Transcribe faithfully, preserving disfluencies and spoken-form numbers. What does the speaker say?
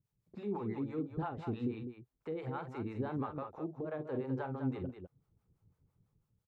ती व्हडली योद्धा आशिल्ली ते ह्या सिरीजान म्हाका खूब बऱ्या तरेन जाणून दिला।